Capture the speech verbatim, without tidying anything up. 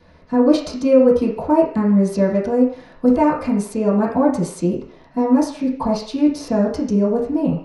I wish to deal with you quite unreservedly, without concealment or deceit, and I must request you so to deal with me.